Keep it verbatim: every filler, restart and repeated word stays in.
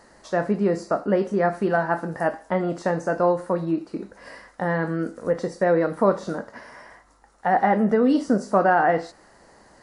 their videos, but lately I feel I haven't had any chance at all for YouTube, um, which is very unfortunate. Uh, and the reasons for that is